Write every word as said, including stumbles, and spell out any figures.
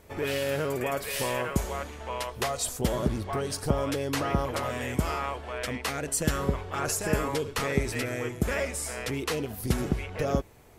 Been watch for, watch for these breaks coming my way. I'm out of town, I stay with Bass, man. We interview.